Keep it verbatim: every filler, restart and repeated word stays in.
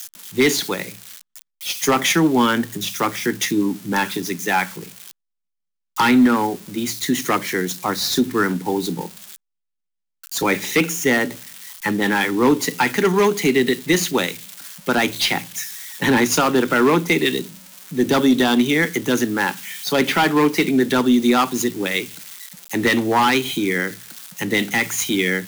this way, structure one and structure two matches exactly. I know these two structures are superimposable. So I fixed Z, and then I rotate. I could have rotated it this way, but I checked. And I saw that if I rotated it, the W down here, it doesn't match. So I tried rotating the W the opposite way, and then Y here, and then X here,